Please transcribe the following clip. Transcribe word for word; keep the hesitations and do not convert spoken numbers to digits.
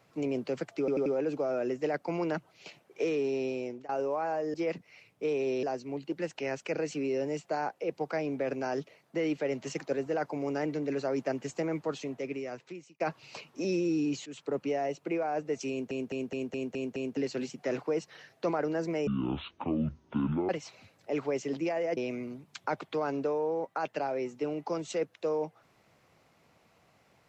mantenimiento efectivo de los guadales de la comuna. Eh, dado ayer eh, las múltiples quejas que he recibido en esta época invernal de diferentes sectores de la comuna, en donde los habitantes temen por su integridad física y sus propiedades privadas, decidí, le solicité al juez tomar unas medidas cautelares. El juez el día de ayer, eh, actuando a través de un concepto